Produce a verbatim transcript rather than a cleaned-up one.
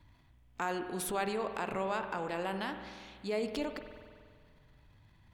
al usuario arroba auralana y ahí quiero que